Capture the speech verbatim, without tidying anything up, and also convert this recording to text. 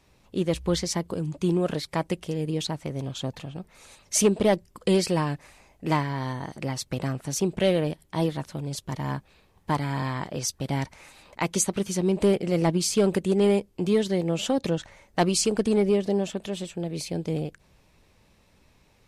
y después ese continuo rescate que Dios hace de nosotros, ¿no? Siempre es la, la, la esperanza, siempre hay razones para, para esperar. Aquí está precisamente la visión que tiene Dios de nosotros. La visión que tiene Dios de nosotros es una visión de,